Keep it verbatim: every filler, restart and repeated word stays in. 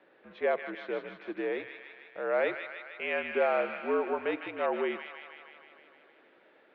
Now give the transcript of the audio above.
chapter seven today, all right? And uh, we're, we're making our way